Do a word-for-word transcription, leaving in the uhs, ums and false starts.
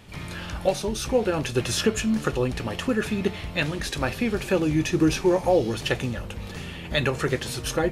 Also, scroll down to the description for the link to my Twitter feed and links to my favorite fellow YouTubers who are all worth checking out. And don't forget to subscribe